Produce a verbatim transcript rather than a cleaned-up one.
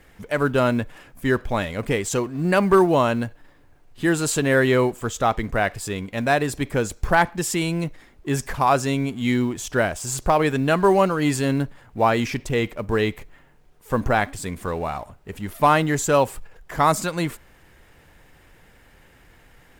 you've ever done for your playing. Okay, so number one, here's a scenario for stopping practicing, and that is because practicing is causing you stress. This is probably the number one reason why you should take a break from practicing for a while. If you find yourself constantly